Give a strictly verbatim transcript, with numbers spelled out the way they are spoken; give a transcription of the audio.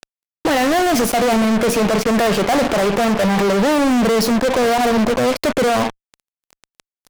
Bueno, no necesariamente cien por ciento vegetales, por ahí pueden tener legumbres, un poco de algo, un poco de esto, pero